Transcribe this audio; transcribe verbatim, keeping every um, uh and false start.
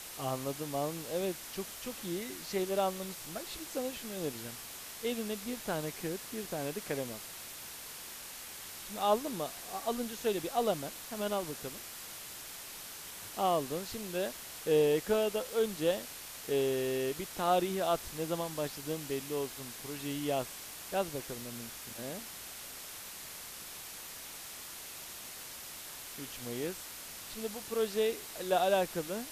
Anladım anladım. Evet çok çok iyi şeyleri anlamışsın. Bak şimdi sana şunu önereceğim. Eline bir tane kağıt, bir tane de kalem al. Şimdi aldın mı? A- Alınca söyle bir, al hemen. Hemen al bakalım. Aldın. Şimdi e, kağıda önce e, bir tarihi at. Ne zaman başladığın belli olsun. Projeyi yaz. Yaz bakalım hemen üstüne. üç Mayıs. Şimdi bu projeyle alakalı